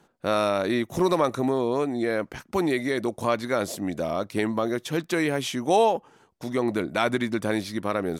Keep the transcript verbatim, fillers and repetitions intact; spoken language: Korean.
아, 이 코로나만큼은 예, 백 번 얘기해도 과하지가 않습니다. 개인 방역 철저히 하시고 구경들, 나들이들 다니시기 바라면서